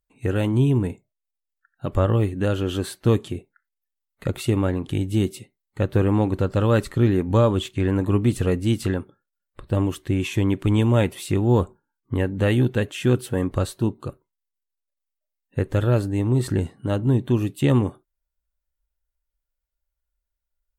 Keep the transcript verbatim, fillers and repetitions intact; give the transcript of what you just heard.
и ранимы, а порой даже жестоки, как все маленькие дети, которые могут оторвать крылья бабочки или нагрубить родителям, потому что еще не понимают всего, не отдают отчет своим поступкам. Это разные мысли на одну и ту же тему.